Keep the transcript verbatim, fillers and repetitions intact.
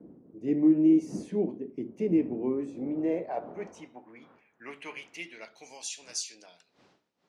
Des menées sourdes et ténébreuses minaient à petit bruit l'autorité de la Convention nationale.